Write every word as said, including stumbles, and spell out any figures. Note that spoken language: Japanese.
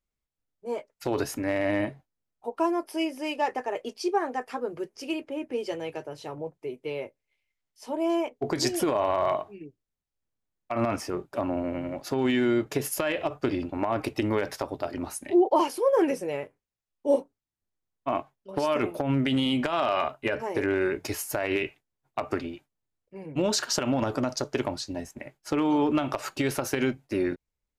ね、そうですね。他の追随が、だから一番が多分ぶっちぎりペイペイじゃないかと私は思っていて、それ僕実に、は、うん、あれなんですよ。あのーそういう決済アプリのマーケティングをやってたことありますね。お、あ、そうなんですね。お、まあ、とあるどうして。コンビニがやっはい。てる決済アプリ、うん。もしかしたらもうなくなっちゃってるかもしれないですね。それあ、をなんか普及させるっていう